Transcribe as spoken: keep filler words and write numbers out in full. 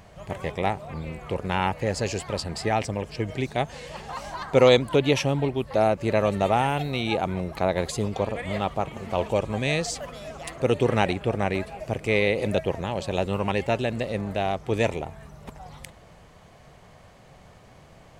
perquè, clar, tornar a fer assajos presencials amb el que això implica, però hem, tot i això hem volgut tirar-ho endavant i amb cada que sigui un cor, una part del cor només, però tornar-hi, tornar-hi, perquè hem de tornar, o sigui, la normalitat hem de, hem de poder-la.